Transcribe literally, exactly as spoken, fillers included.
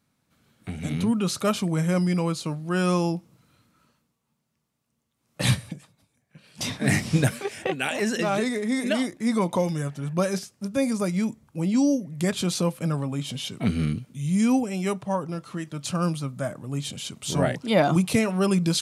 Mm-hmm. And through discussion with him, you know, it's a real... no, no, it's, nah, he, he, no. he, he gonna call me after this. But it's, the thing is, like, you when you get yourself in a relationship, mm-hmm. you and your partner create the terms of that relationship. So right. yeah. we can't really dis-